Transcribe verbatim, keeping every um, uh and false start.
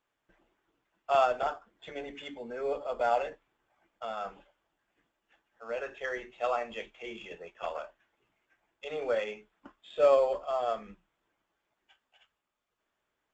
Uh, not too many people knew about it. Um, hereditary telangiectasia, they call it. Anyway, so um,